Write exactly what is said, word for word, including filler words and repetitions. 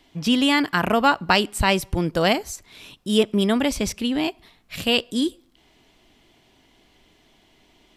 gillian arroba bitesize punto es y mi nombre se escribe G I